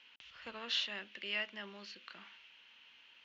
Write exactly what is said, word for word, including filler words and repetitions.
Хорошая, приятная музыка